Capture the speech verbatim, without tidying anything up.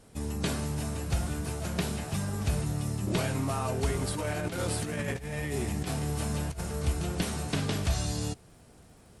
When my wings went astray.